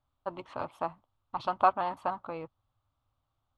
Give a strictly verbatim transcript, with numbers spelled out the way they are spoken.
هديك سؤال سهل عشان تعرف ان انا انسانة كويسة.